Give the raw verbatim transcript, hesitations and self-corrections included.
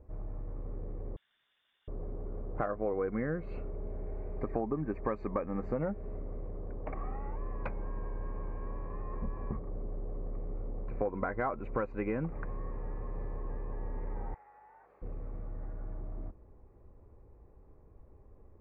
Power fold away mirrors. To fold them, just press the button in the center. To fold them back out, just press it again.